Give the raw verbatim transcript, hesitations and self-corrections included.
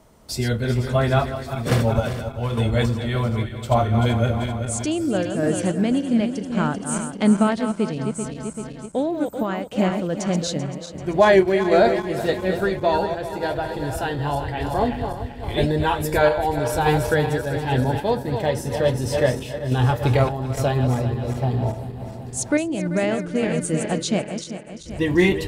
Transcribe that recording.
So here a bit of a clean up, get all that oily residue and we try to move it. Steam locos have many connected parts and vital fittings. All require careful attention. The way we work is that every bolt has to go back in the same hole it came from, and the nuts go on the same thread that they came off of in case the threads are stretched, and they have to go on the same way that they came off. Spring and rail clearances are checked. The rear